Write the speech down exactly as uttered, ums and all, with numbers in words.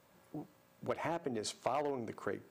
what happened is, following the Craig